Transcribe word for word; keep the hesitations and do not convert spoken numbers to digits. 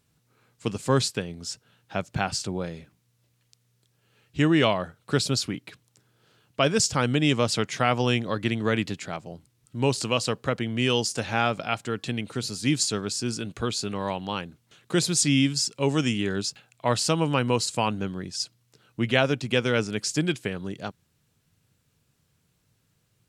for the first things have passed away. Here we are, Christmas week. By this time, many of us are traveling or getting ready to travel. Most of us are prepping meals to have after attending Christmas Eve services in person or online. Christmas Eves, over the years, are some of my most fond memories. We gathered together as an extended family.